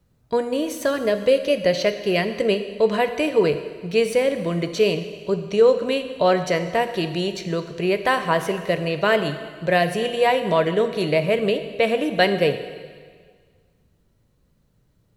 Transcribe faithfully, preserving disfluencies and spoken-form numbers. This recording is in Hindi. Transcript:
उन्नीस सौ नब्बे के दशक के अंत में उभरते हुए, गिज़ेल बुंडचेन उद्योग में और जनता के बीच लोकप्रियता हासिल करने वाली ब्राज़ीलियाई मॉडलों की लहर में पहली बन गई।